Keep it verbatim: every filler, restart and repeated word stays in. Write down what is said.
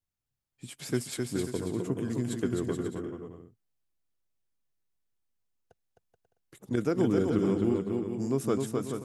Hiçbir ses çıkmıyor falan. O çok ilginç geliyor bana. Neden oluyor acaba? Bu nasıl açıklanır?